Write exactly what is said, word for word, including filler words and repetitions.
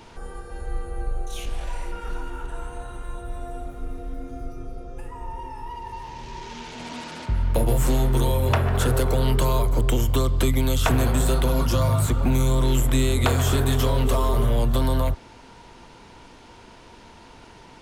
Baba flow bro, çete kontak. Otuz dörtte güneş yine bize doğacak. Sıkmıyoruz diye gevşedi contan. O Adana'nın